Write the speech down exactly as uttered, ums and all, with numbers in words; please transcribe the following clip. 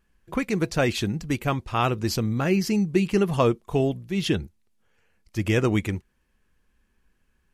Quick invitation to become part of this amazing beacon of hope called Vision. Together we can